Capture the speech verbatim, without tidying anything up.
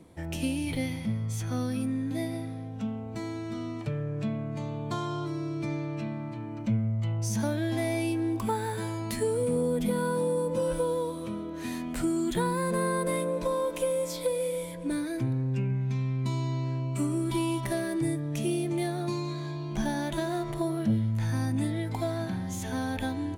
길에 서 있네. 설레임과 두려움으로 불안한 행복이지만 우리가 느끼며 바라볼 하늘과 사람